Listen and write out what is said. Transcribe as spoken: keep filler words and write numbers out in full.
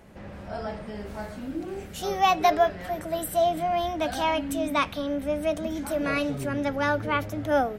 Oh, like the cartoon one? She read the book quickly, savoring the characters that came vividly to mind from the well-crafted prose.